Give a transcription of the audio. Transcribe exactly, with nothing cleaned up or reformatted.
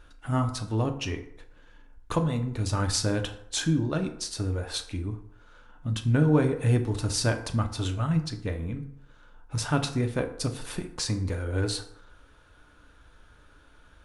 Heart of Logic, coming, as I said, too late to the rescue, and no way able to set matters right again, has had the effect of fixing errors